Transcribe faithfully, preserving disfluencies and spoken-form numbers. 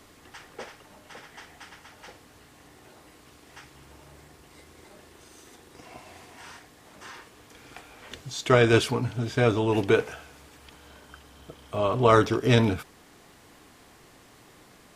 Let's try this one. This has a little bit uh, larger end.